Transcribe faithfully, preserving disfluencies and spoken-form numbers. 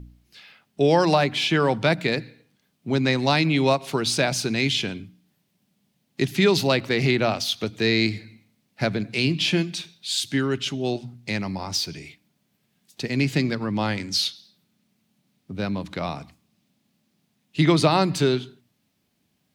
Or like Cheryl Beckett, when they line you up for assassination, it feels like they hate us, but they have an ancient spiritual animosity to anything that reminds them of God. He goes on to